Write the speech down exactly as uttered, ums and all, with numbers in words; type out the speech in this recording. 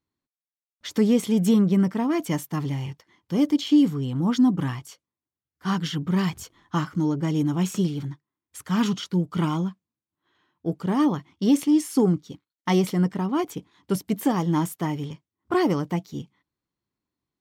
что если деньги на кровати оставляют, то это чаевые, можно брать. «Как же брать?» — ахнула Галина Васильевна. «Скажут, что украла». «Украла, если из сумки, а если на кровати, то специально оставили. Правила такие.